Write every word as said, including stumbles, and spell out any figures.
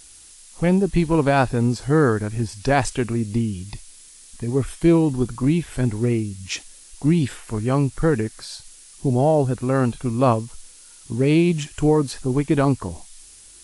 When the people of Athens heard of his dastardly deed, they were filled with grief and rage, grief for young Perdix, whom all had learned to love, rage towards the wicked uncle.